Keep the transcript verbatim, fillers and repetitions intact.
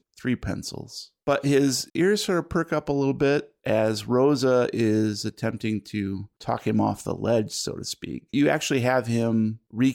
three pencils. But his ears sort of perk up a little bit as Rosa is attempting to talk him off the ledge, so to speak. You actually have him